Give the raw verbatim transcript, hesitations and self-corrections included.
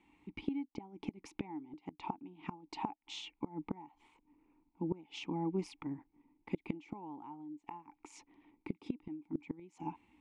Repeated delicate experiment had taught me how a touch or a breath, a wish or a whisper, could control Alan's acts, could keep him from Teresa.